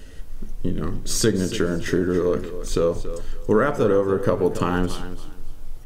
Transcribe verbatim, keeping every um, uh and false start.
you know, signature intruder look. So we'll wrap that over a couple of times.